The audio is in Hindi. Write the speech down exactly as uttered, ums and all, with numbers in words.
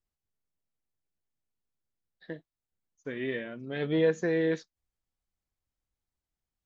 सही है यार, मैं भी ऐसे